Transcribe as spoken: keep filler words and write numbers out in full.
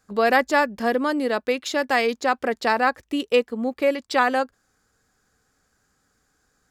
अकबराच्या धर्मनिरपेक्षतायेच्या प्रचाराक ती एक मुखेल चालक